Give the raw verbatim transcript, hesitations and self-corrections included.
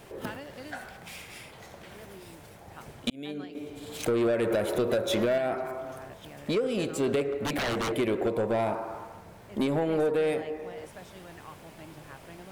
移民と言われた人たちが唯一で理解できる言葉、日本語で